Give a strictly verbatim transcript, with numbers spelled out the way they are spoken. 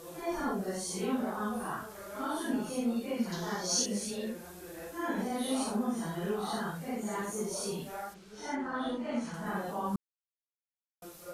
非常的实用的方法，帮助你建立更强大的信心，让你在追求梦想的路上更加自信，散发出更强大的光芒。